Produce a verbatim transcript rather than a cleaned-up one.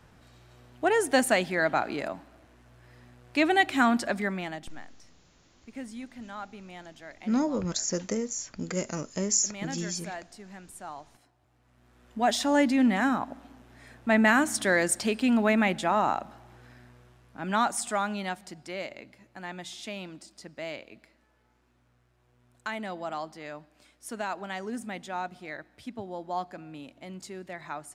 What is this I hear about you? Give an account of your management, because you cannot be manager any longer. Новый Mercedes G L S The manager Diesel. said to himself, "What shall I do now? My master is taking away my job. I'm not strong enough to dig, and I'm ashamed to beg. I know what I'll do, so that when I lose my job here, people will welcome me into their houses."